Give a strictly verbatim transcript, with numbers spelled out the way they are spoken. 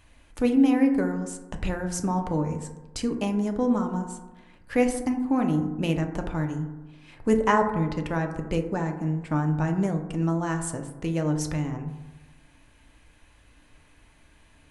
Three merry girls, a pair of small boys, two amiable mamas, Chris and Corny made up the party, with Abner to drive the big wagon drawn by Milk and Molasses, the yellow span.